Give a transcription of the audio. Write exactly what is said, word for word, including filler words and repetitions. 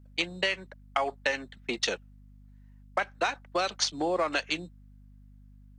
indent-outent feature. But that works more on an in